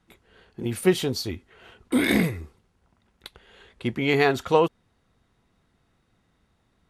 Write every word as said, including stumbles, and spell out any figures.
and efficiency. Keeping your hands close.